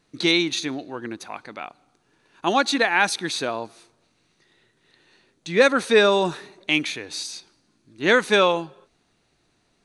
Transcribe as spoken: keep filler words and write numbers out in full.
engaged in what we're going to talk about. I want you to ask yourself, do you ever feel anxious? Do you ever feel